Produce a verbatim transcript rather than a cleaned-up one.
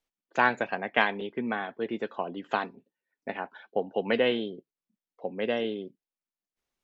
สร้างสถานการณ์นี้ขึ้นมาเพื่อที่จะขอรีฟันด์นะครับผมผมไม่ได้ผมไม่ได้